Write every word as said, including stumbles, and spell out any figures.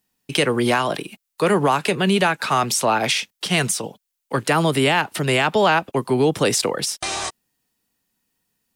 make it a reality. Go to rocketmoney.com slash cancel or download the app from the Apple app or Google Play stores.